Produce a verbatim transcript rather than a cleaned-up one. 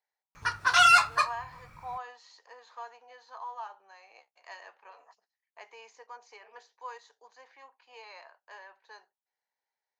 com as, as rodinhas ao lado, não é? Uh, pronto, até isso acontecer. Mas depois o desafio que é, uh, portanto,